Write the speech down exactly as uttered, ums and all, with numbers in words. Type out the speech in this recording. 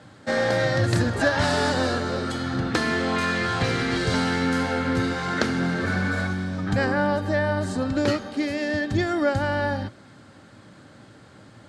Now there's a look in your eye.